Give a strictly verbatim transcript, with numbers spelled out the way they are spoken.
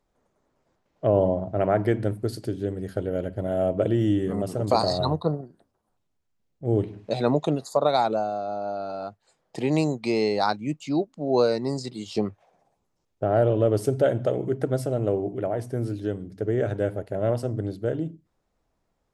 اه انا معاك جدا في قصه الجيم دي، خلي بالك انا بقالي مم. مثلا فاحنا بتاع. ممكن قول. احنا ممكن نتفرج على تريننج على اليوتيوب وننزل الجيم. تعال والله، بس انت انت انت مثلا لو لو عايز تنزل جيم بتبقى ايه اهدافك؟ يعني انا مثلا بالنسبه لي